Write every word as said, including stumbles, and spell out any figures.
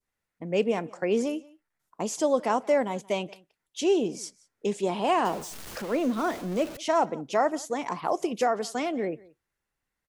and maybe I'm crazy, I still look out there and I think, geez, if you have Kareem Hunt and Nick Chubb and Jarvis Land, a healthy Jarvis Landry,